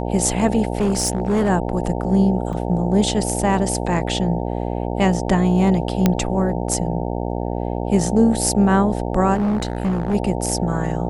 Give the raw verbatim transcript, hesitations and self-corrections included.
His heavy face lit up with a gleam of malicious satisfaction as Diana came towards him. His loose mouth broadened in a wicked smile.